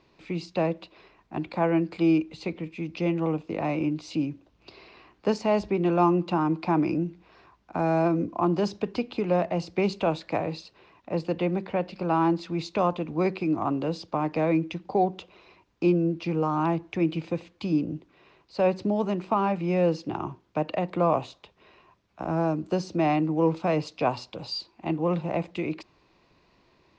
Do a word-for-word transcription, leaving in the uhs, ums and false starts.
Free State and currently Secretary General of the A N C. This has been a long time coming. Um, on this particular asbestos case, as the Democratic Alliance, we started working on this by going to court in July twenty fifteen. So it's more than five years now, but at last, uh, this man will face justice and will have to